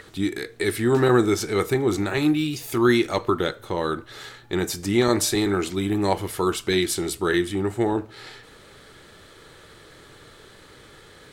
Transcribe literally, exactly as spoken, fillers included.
Do you, if you remember this, I think it was ninety-three Upper Deck card, and it's Deion Sanders leading off of first base in his Braves uniform.